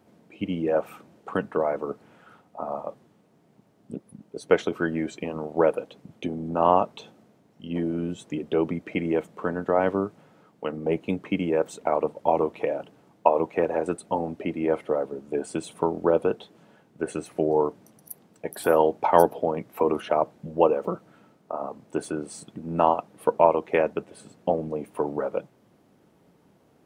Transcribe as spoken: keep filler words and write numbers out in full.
P D F print driver, uh, especially for use in Revit. Do not use the Adobe P D F printer driver when making P D Fs out of AutoCAD. AutoCAD has its own P D F driver. This is for Revit. This is for Excel, PowerPoint, Photoshop, whatever. Um, this is not for AutoCAD, but this is only for Revit.